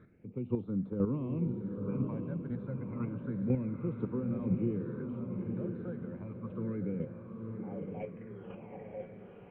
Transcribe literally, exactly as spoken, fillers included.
Officials in Tehran, then by Deputy Secretary of State Warren Christopher in Algiers. Doug Sager has the story there.